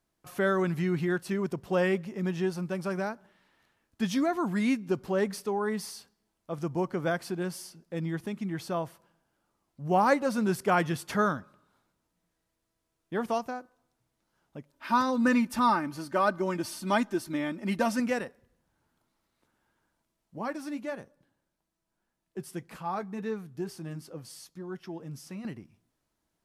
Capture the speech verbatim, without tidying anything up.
Pharaoh in view here too, with the plague images and things like that. Did you ever read the plague stories of the book of Exodus and you're thinking to yourself, why doesn't this guy just turn? You ever thought that? Like, how many times is God going to smite this man and he doesn't get it? Why doesn't he get it? It's the cognitive dissonance of spiritual insanity.